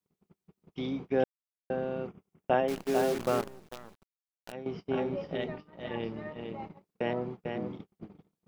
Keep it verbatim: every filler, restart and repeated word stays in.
Tiga Tiger Bang, Icing X and and Pantene.